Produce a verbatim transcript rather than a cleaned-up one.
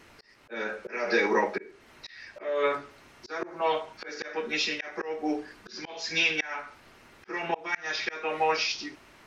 Rady Europy. Zarówno kwestia podniesienia progu, wzmocnienia, promowania świadomości